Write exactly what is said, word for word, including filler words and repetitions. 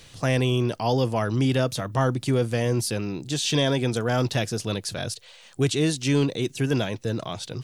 planning all of our meetups, our barbecue events, and just shenanigans around Texas Linux Fest, which is June eighth through the ninth in Austin.